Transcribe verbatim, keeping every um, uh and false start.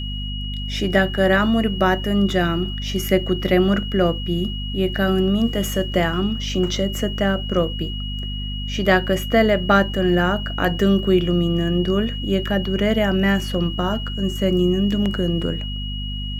Și dacă ramuri bat în geam și se cutremur plopii, e ca în minte să te am și încet să te apropii. Și dacă stele bat în lac, adâncul luminându-l, e ca durerea mea s-o împac, înseninându-mi gândul.